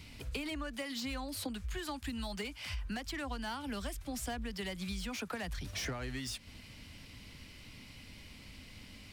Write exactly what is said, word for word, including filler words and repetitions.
Et les modèles géants sont de plus en plus demandés. Mathieu Le Renard, le responsable de la division chocolaterie. Je suis arrivé ici